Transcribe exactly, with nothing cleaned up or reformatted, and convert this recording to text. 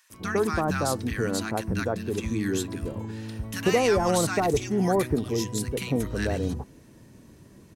thirty-five thousand parents I conducted a few years ago. Today, I want to cite a few more conclusions that came from that inquiry.